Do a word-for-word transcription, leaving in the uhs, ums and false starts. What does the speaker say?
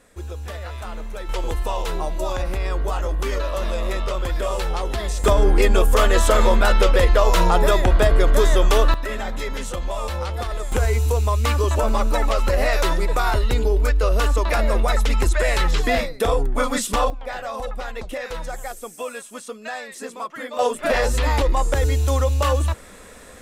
With the pack, I gotta play from a foe. I'm one hand wide a wheel, other hand thumbing dough. I reach go in the front and serve them out the back door. I double back and put some up, then I give me some more. I gotta play for my amigos while my compas they have it. We bilingual with the hustle, got the white speaking Spanish. Big dope when we smoke, got a whole pound of cabbage. I got some bullets with some names since my primos passed. Put my baby through the most.